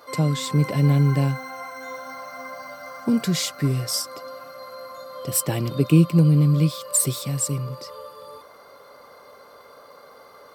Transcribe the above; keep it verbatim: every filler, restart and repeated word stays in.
Austausch miteinander. Und du spürst, dass deine Begegnungen im Licht sicher sind.